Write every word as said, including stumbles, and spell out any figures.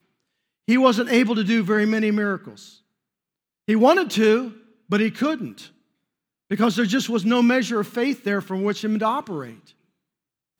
He wasn't able to do very many miracles. He wanted to, but he couldn't, because there just was no measure of faith there from which him to operate.